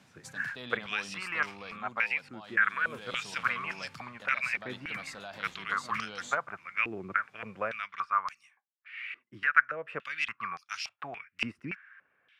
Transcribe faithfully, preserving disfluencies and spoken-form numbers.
Пригласили на позицию пиар-менеджера современной гуманитарной академии, которая уже тогда предлагала онлайн-образование. И я тогда вообще поверить не мог, а что, действительно